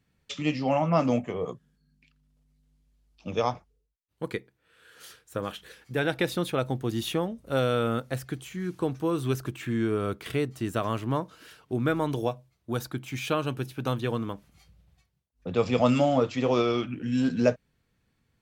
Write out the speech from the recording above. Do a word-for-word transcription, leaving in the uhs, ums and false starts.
basculer du jour au lendemain, donc euh, on verra. Ok, ça marche. Dernière question sur la composition. Euh, est-ce que tu composes ou est-ce que tu euh, crées tes arrangements au même endroit ou est-ce que tu changes un petit peu d'environnement? D'environnement, tu veux dire euh, la